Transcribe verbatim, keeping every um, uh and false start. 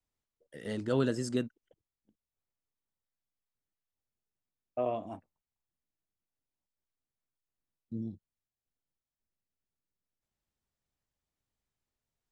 الجو لذيذ جدا. اه اه. مم.